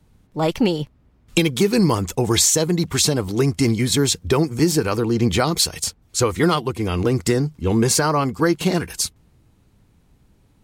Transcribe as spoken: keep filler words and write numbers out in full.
Like me. In a given month, over seventy percent of LinkedIn users don't visit other leading job sites. So if you're not looking on LinkedIn, you'll miss out on great candidates